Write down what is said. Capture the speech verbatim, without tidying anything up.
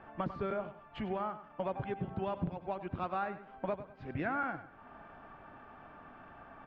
Ma soeur, tu vois, on va prier pour toi pour avoir du travail. On va... C'est bien.